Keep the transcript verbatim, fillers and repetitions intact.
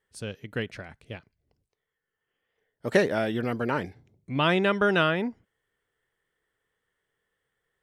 It's a, a great track. Yeah. Okay. Uh, your number nine. My number nine